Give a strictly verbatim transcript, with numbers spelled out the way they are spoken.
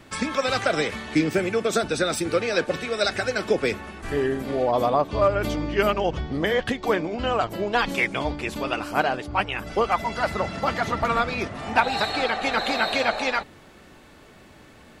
cinco de la tarde, quince minutos antes en la sintonía deportiva de la cadena COPE. En Guadalajara es un llano, México en una laguna, que no, que es Guadalajara de España. Juega Juan Castro, Juan Castro para David, David, ¿a quién, a quién, a quién, a quién, a quién?